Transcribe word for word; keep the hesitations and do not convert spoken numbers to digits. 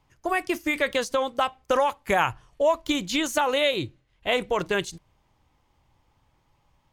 Como é que fica a questão da troca? O que diz a lei? É importante